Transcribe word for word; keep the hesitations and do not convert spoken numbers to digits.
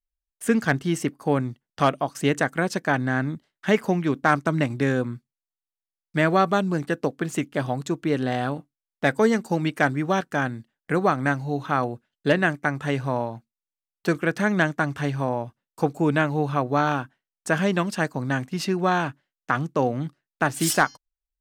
ซึ่งขันทีสิบคนถอดออกเสียจากราชการนั้นให้คงอยู่ตามตำแหน่งเดิมแม้ว่าบ้านเมืองจะตกเป็นสิทธิ์แก่หงจูเปียนแล้วแต่ก็ยังคงมีการวิวาทกันระหว่างนางโฮเฮาและนางตังไทฮอจนกระทั่งนางตังไทฮอข่มขู่นางโฮเฮาว่าจะให้น้องชายของนางที่ชื่อว่าตังตงตัดศีรษะ